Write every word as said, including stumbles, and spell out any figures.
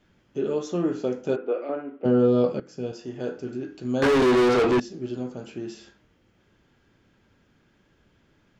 It also reflected the unparalleled access he had to, the, to many leaders of these regional countries.